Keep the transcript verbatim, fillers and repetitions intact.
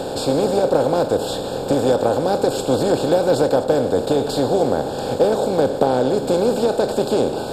Συνή διαπραγμάτευση, τη διαπραγμάτευση του δύο χιλιάδες δεκαπέντε και εξηγούμε, έχουμε πάλι την ίδια τακτική.